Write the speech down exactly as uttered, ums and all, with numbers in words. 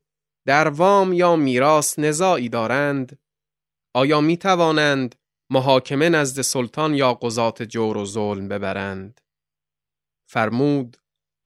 در وام یا میراث نزاعی دارند، آیا می توانند محاکمه نزد سلطان یا قضات جور و ظلم ببرند؟ فرمود